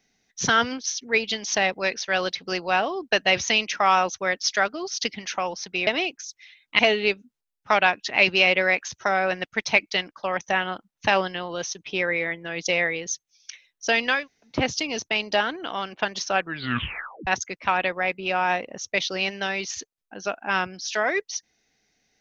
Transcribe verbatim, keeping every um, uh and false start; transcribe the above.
Some regions say it works relatively well, but they've seen trials where it struggles to control severe epidemics. Competitive product Aviator X Pro and the protectant chlorothalonil are superior in those areas. So no testing has been done on fungicide Ascochyta rabii, especially in those um, strobes.